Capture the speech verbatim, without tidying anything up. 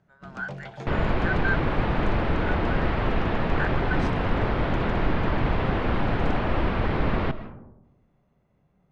No vamos lá, takže já tam, ale ako máš ty?